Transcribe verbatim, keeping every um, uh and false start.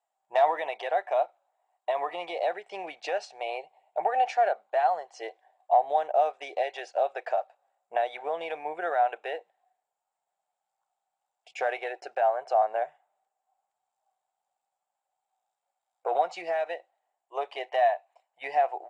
Now we're going to get our cup, and we're going to get everything we just made, and we're going to try to balance it on one of the edges of the cup. Now you will need to move it around a bit to try to get it to balance on there. But once you have it, look at that. You have